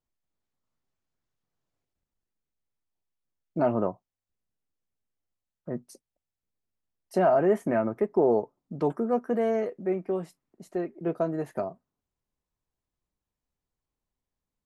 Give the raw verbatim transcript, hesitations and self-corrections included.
なるほど。え、じじゃああれですね、あの結構独学で勉強し、してる感じですか？